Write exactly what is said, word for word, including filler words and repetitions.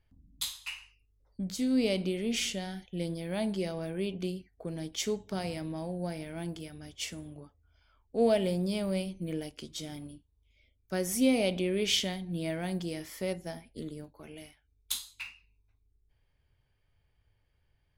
Juu ya dirisha lenye rangi ya waridi kuna chupa ya maua ya rangi ya machungwa. Ua lenyewe ni la kijani. Pazia ya dirisha ni ya rangi ya fedha iliyokolea.